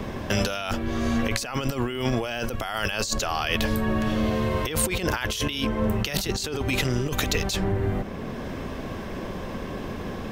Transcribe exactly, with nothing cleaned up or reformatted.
and uh, examine the room where the Baroness died. If we can actually get it so that we can look at it.